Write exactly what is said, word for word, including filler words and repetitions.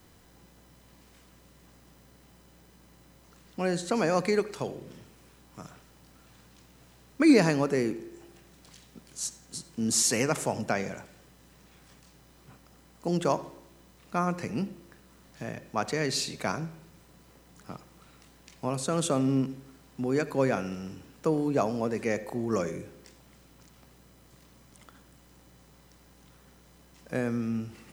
我哋身為一個基督徒啊，乜嘢係我哋唔捨得放低嘅啦？工作、家庭，誒或者係時間啊，我相信每一個人都有我哋嘅顧慮。誒，